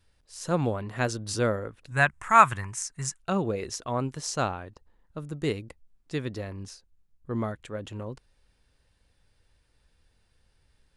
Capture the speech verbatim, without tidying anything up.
Someone has observed that Providence is always on the side of the big dividends, remarked Reginald.